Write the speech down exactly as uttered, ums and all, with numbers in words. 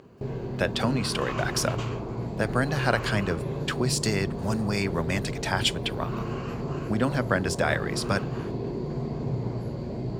that Tony's story backs up, that Brenda had a kind of twisted, one-way romantic attachment to Ronald. We don't have Brenda's diaries, but